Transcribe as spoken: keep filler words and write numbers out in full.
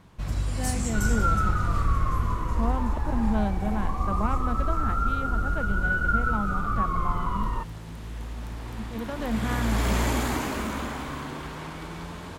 ได้เยอะอยู่อะค่ะเพราะว่ามันก็เพลินๆด้วยแหละแต่ว่ามันก็ต้องหาที่ค่ะถ้าเกิดอยู่ในประเทศเราเนาะอากาศมันร้อนบางทีก็ต้องเดินห้างอะ